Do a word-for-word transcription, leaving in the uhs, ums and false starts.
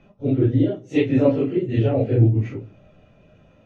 qu'on peut dire, c'est que les entreprises déjà ont fait beaucoup de choses.